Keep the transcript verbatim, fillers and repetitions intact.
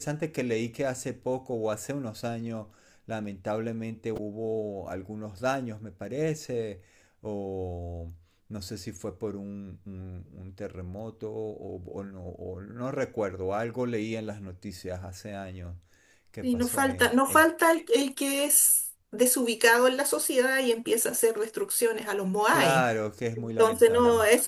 interesante que leí que hace poco o hace unos años, lamentablemente hubo algunos daños, me parece, o no sé si fue por un, un- un terremoto o, o no, o no recuerdo, algo leí en las noticias hace años que Y no pasó falta, en, no en- falta el, el que es desubicado en la sociedad y empieza a hacer destrucciones a los Moai. Claro, que es muy Entonces, no, lamentable. es